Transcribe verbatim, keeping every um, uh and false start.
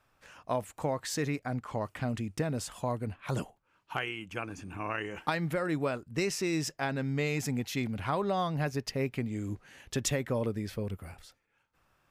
of Cork City and Cork County. Dennis Horgan, hello. Hi Jonathan, how are you? I'm very well. This is an amazing achievement. How long has it taken you to take all of these photographs?